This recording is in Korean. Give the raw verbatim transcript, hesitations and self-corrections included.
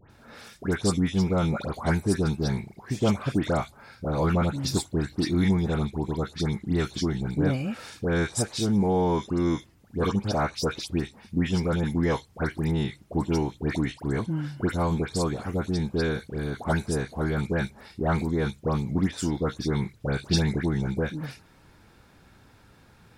그래서 미중 간 관세 전쟁, 휴전 합의가 얼마나 지속될지 의문이라는 보도가 지금 이어지고 있는데요. 네. 에, 사실은 뭐 그 여러분 잘 아시다시피 미중 간의 무역 갈등이 고조되고 있고요. 음. 그 가운데서 여러 가지 이제 관세 관련된 양국의 어떤 무리수가 지금 진행되고 있는데. 네.